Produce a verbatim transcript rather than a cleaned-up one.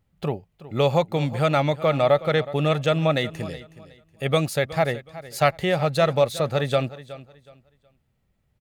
ଲୋହକୁମ୍ଭ୍ୟ ନାମକ ନରକରେ ପୁନର୍ଜନ୍ମ ନେଇଥିଲେ ଏବଂ ସେଠାରେ ଷାଠିଏ ହଜାର ବର୍ଷ ଧରି